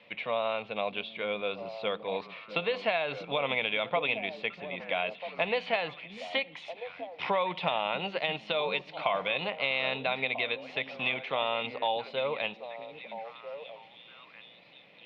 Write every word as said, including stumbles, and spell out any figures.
neutrons, and I'll just draw those as circles. So this has, what am I going to do? I'm probably going to do six of these guys. And this has six protons, and so it's carbon, and I'm going to give it six neutrons also, and